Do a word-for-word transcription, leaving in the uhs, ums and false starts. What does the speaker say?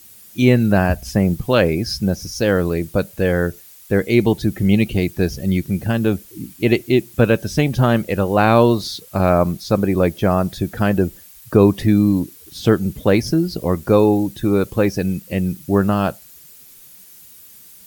in that same place necessarily, but they're they're able to communicate this, and you can kind of it it. But at the same time, it allows um, somebody like John to kind of go to certain places or go to a place, and and we're not